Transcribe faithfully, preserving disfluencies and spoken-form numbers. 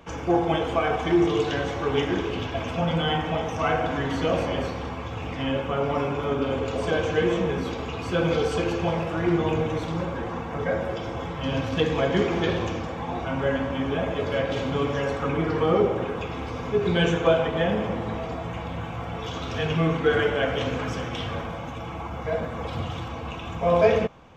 four point five two milligrams per liter at twenty-nine point five degrees Celsius. And if I want to know the saturation, is seven oh six point three millimeters of mercury. Okay. And to take my duplicate, I'm ready to do that. Get back into milligrams per liter mode. Hit the measure button again. And move right back into the same. Okay. Well, thank you.